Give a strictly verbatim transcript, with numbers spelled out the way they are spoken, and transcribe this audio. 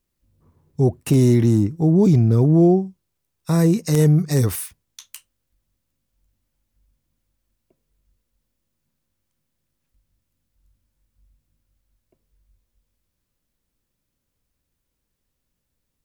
Òkèèrè owó ìnáwó I M F